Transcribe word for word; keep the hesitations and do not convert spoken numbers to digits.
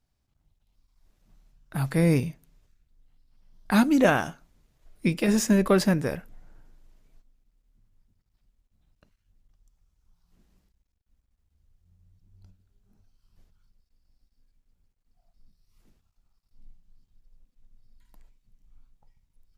Ok. Ah, mira. ¿Y qué haces en el call center?